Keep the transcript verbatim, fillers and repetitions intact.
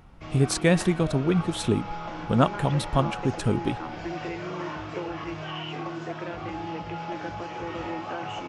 He had scarcely got a wink of sleep when up comes Punch with Toby.